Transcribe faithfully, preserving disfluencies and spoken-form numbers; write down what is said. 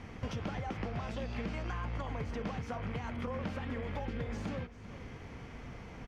Читая с бумажек или на одном издеваясь, мне откроются неудобные ссылки.